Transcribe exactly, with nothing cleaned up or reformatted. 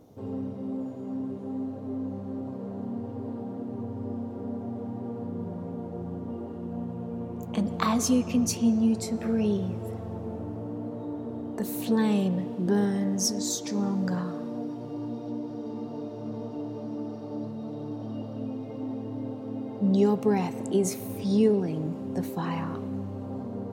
And as you continue to breathe, the flame burns stronger. Your breath is fueling the fire.